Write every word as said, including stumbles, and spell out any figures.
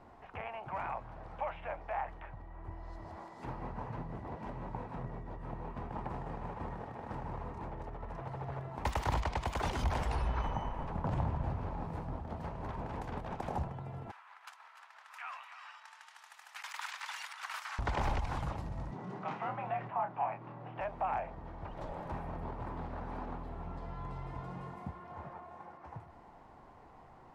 is gaining ground. Push them back. Confirming next hardpoint. Stand by.